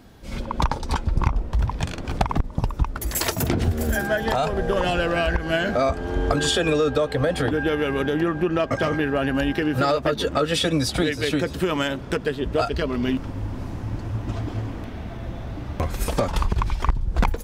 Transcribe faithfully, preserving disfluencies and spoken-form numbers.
Hey man, you huh? What we doing all around here, man? Uh, I'm just shooting a little documentary. You don't do no documentary around here, man. You can't be. No, I was, just, I was just shooting the streets. Hey, the streets. Cut the film, man. Cut that shit. Drop uh, the camera, man. Oh fuck.